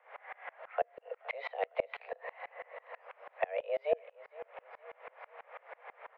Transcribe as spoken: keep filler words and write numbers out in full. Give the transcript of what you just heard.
This is very easy.